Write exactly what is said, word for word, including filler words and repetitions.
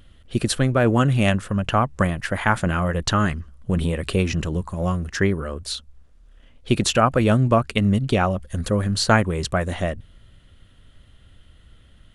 He could swing by one hand from a top branch for half an hour at a time when he had occasion to look along the tree roads. He could stop a young buck in mid-gallop and throw him sideways by the head.